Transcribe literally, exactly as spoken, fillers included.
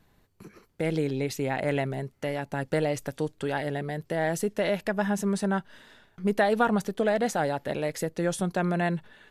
pelillisiä elementtejä tai peleistä tuttuja elementtejä. Ja sitten ehkä vähän semmoisena, mitä ei varmasti tule edes ajatelleeksi, että jos on tämmöinen